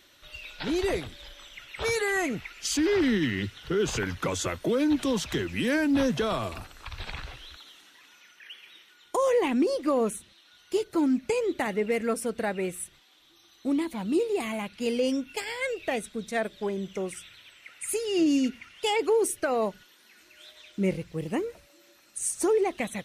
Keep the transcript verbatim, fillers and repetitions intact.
¡Miren! ¡Miren! Sí, es el cazacuentos que viene ya. ¡Hola, amigos! ¡Qué contenta de verlos otra vez! Una familia a la que le encanta escuchar cuentos. ¡Sí! ¡Qué gusto! ¿Me recuerdan? Soy la cazacuentos